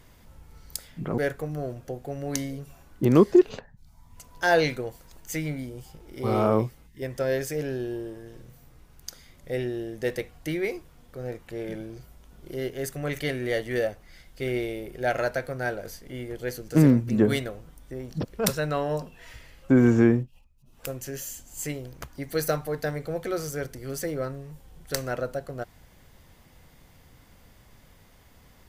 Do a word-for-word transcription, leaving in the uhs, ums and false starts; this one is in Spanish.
ver como un poco muy... ¿Inútil? Algo, sí. Wow. Y, y entonces el, el detective con el que él, es como el que le ayuda, que la rata con alas, y resulta ser mm, un pingüino. Sí, o sea, no... Sí, sí, sí. Entonces, sí. Y pues tampoco, también como que los acertijos se iban, o sea, una rata con alas.